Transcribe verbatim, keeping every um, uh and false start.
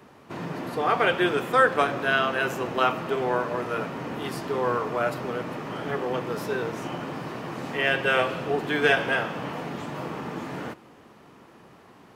So I'm going to do the third button down as the left door or the east door or west, whatever, whatever one this is. And uh, we'll do that now.